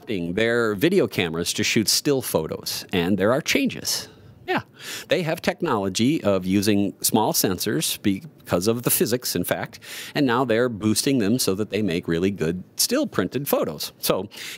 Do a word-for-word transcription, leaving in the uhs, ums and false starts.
their video cameras to shoot still photos, and there are changes. Yeah, they have technology of using small sensors because of the physics, in fact, and now they're boosting them so that they make really good still printed photos. So